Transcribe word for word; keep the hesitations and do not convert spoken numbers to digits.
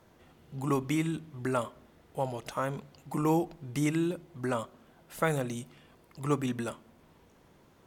Globule blanc. One more time. Globule blanc. Finally, globule blanc.